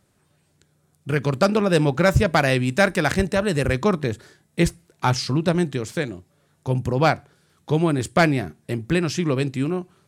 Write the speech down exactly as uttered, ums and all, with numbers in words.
recortando la democracia para evitar que la gente hable de recortes. Es absolutamente obsceno comprobar cómo en España, en pleno siglo veintiuno,